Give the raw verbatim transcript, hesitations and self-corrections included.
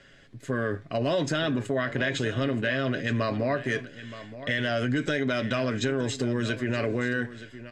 for a long time before I could actually hunt them down in my market. And uh, the good thing about Dollar General stores, if you're not aware,